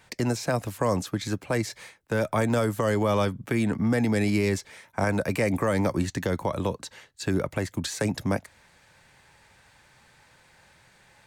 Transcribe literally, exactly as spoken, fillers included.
in the south of France, which is a place that I know very well. I've been many, many years. And again, growing up, we used to go quite a lot to a place called Saint-Mac.